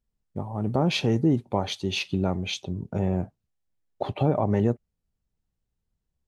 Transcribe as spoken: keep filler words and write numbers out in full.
Ya hani ben şeyde ilk başta işkillenmiştim. Ee, Kutay ameliyat